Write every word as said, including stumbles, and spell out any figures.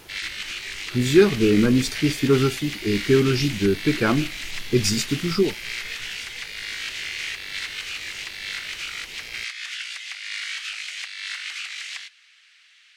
Plusieurs des manuscrits philosophiques et théologiques de Peckham existent toujours.